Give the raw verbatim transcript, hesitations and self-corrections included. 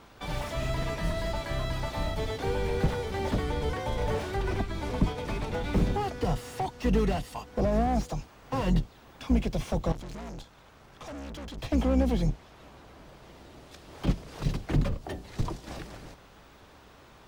What the fuck you do that for? Well, I asked him. And? Tommy, get the fuck off his land. Come here, do the tinker and everything.